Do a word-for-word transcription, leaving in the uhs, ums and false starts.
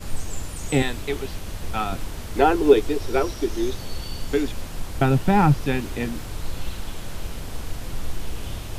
and it was uh, non-malignant, so that was good news. But it was rather fast, and, and